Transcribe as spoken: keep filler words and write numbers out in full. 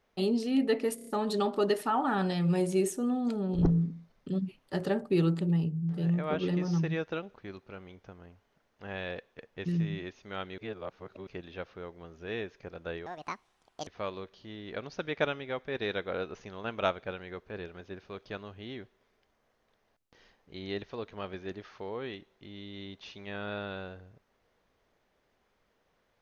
Depende da questão de não poder falar, né? Mas isso não, não é tranquilo também, não É, tem eu acho que problema isso não. seria tranquilo pra mim também. É, esse, Hum. esse meu amigo ele lá, foi que ele já foi algumas vezes, que era da yoga e tal. Ele falou que. Eu não sabia que era Miguel Pereira, agora, assim, não lembrava que era Miguel Pereira, mas ele falou que ia no Rio. E ele falou que uma vez ele foi e tinha.